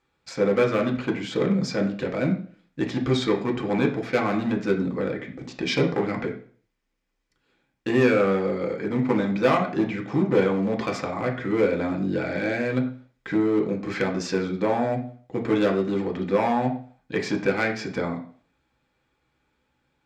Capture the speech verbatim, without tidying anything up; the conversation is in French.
C'est à la base un lit près du sol, c'est un lit cabane, et qui peut se retourner pour faire un lit mezzanine, voilà, avec une petite échelle pour grimper. Et, euh, et donc on aime bien, et du coup, ben, on montre à Sarah qu'elle a un lit à elle, qu'on peut faire des siestes dedans, qu'on peut lire des livres dedans, et cetera, et cetera.